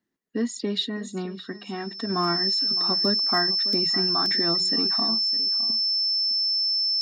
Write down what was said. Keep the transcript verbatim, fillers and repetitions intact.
This station is named for Camp de Mars, a public park facing Montreal City Hall.